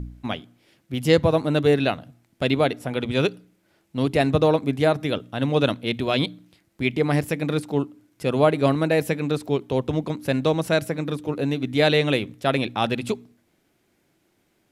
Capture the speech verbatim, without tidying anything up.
മായി വിജയപദം എന്ന പേരിലാണ് പരിപാടി സംഘടിപ്പിച്ചത്. നൂറ്റി അൻപതോളം വിദ്യാർത്ഥികൾ അനുമോദനം ഏറ്റുവാങ്ങി. P T M higher secondary school, Cheruvadi government higher secondary school, Thottumukkam cent Thomas higher secondary school എന്നീ വിദ്യാലയങ്ങളെയും ചടങ്ങിൽ ആദരിച്ചു.